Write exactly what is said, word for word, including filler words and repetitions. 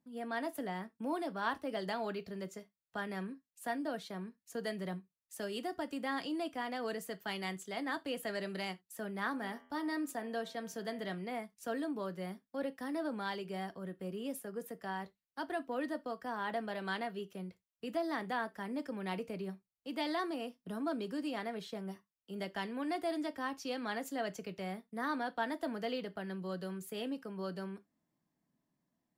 என் மனசுல மூணு வார்த்தைகள் தான் ஓடிட்டு இருந்துச்சு. பணம், சந்தோஷம், சுதந்திரம். சோ இத பத்தி தான் இன்னைக்கான ஒரு சிப் ஃபைனான்ஸ்ல நான் பேச விரும்புறேன். சோ நாம பணம், சந்தோஷம், சுதந்திரம்னு சொல்லும் போது ஒரு கனவு மாளிகை, ஒரு பெரிய சொகுசு கார், அப்புறம் பொழுதுபோக்க ஆடம்பரமான வீக்கெண்ட், இதெல்லாம் தான் கண்ணுக்கு முன்னாடி தெரியும். இதெல்லாமே ரொம்ப மிகுதியான விஷயங்க. இந்த கண் முன்ன தெரிஞ்ச காட்சிய மனசுல வச்சுக்கிட்டு நாம பணத்தை முதலீடு பண்ணும் போதும் சேமிக்கும் போதும்